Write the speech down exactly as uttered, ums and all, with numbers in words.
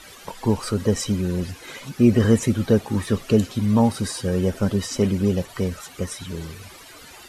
course audacieuse, et dressé tout à coup sur quelque immense seuil afin de saluer la terre spacieuse.